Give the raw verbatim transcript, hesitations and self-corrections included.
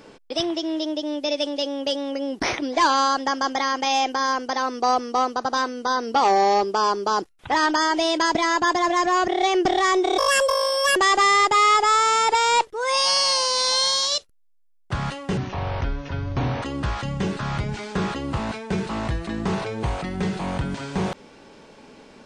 Ding ding ding ding ding ding ding bing bing dum dum bum bum bum bum bum bum bum bum bum bum bum bum bum bum be ba bra ba bra bra bra rim bran ba ba ba ba